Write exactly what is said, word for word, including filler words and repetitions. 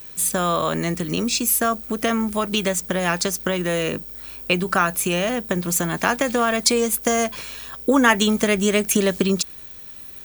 să ne întâlnim și să putem vorbi despre acest proiect de educație pentru sănătate, deoarece este una dintre direcțiile principale